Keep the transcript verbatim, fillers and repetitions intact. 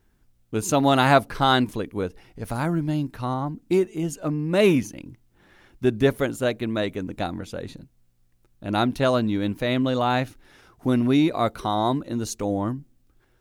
with someone I have conflict with, if I remain calm, it is amazing the difference that can make in the conversation. And I'm telling you, in family life, when we are calm in the storm,